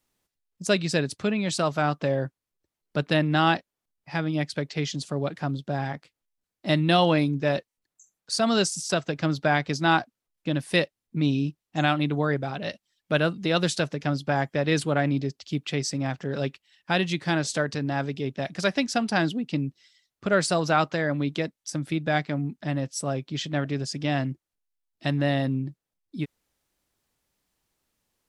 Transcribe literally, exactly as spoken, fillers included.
it's like you said, it's putting yourself out there, but then not having expectations for what comes back, and knowing that some of this stuff that comes back is not going to fit me and I don't need to worry about it. But the other stuff that comes back, that is what I need to keep chasing after. Like, how did you kind of start to navigate that? Because I think sometimes we can put ourselves out there and we get some feedback and, and it's like, you should never do this again. And then you